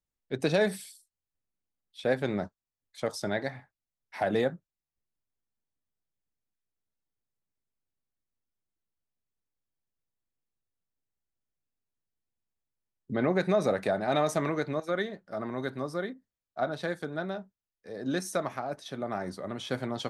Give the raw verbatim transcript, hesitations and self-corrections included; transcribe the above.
انت شايف شايف انك شخص ناجح حاليا؟ من وجهة نظرك يعني، انا مثلا من وجهة نظري انا من وجهة نظري انا شايف ان انا آه، لسه ما حققتش اللي انا عايزه. انا مش شايف ان انا شخص